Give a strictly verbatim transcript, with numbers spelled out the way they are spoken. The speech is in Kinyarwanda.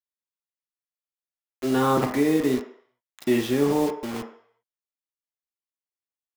nabwerekejeho umutima